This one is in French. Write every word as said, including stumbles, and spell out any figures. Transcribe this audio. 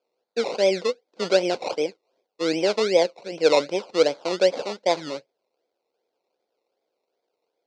Isolde Kudermarché est lauréate de la bourse de la Fondation Carnot.